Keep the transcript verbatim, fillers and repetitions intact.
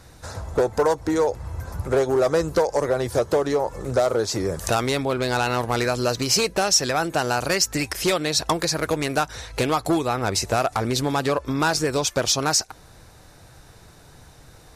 co propio regulamento organizatorio da residencia. También vuelven a la normalidad las visitas, se levantan las restricciones, aunque se recomienda que no acudan a visitar al mismo mayor más de dos personas